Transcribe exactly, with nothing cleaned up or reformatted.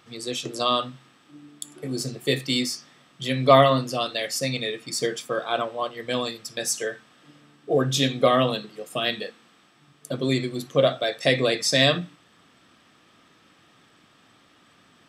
musicians on. It was in the fifties. Jim Garland's on there singing it. If you search for I Don't Want Your Millions, Mister or Jim Garland, you'll find it. I believe it was put up by Peg Leg Sam.